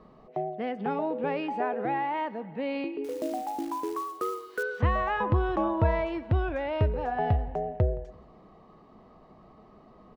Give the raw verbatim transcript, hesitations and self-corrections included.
There's no place I'd rather be. I would wait forever.